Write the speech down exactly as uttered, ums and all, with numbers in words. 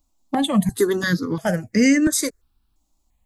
マンションの焚き火のやつわかんない。エーエムシー